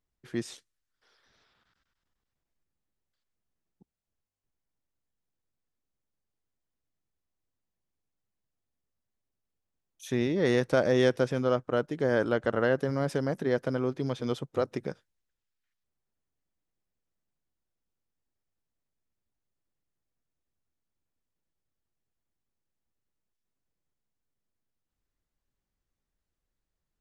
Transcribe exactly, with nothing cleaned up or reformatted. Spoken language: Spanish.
difícil. Sí, ella está, ella está haciendo las prácticas. La carrera ya tiene nueve semestres y ya está en el último haciendo sus prácticas.